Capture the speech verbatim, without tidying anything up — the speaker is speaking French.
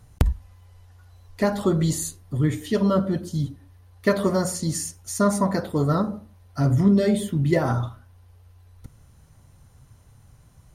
quatre BIS rue Firmin Petit, quatre-vingt-six, cinq cent quatre-vingts à Vouneuil-sous-Biard